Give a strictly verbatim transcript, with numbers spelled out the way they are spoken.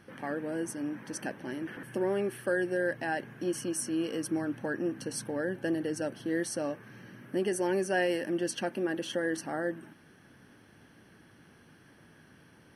par was and just kept playing. Throwing further at E C C is more important to score than it is out here, so I think as long as I am just chucking my destroyers hard,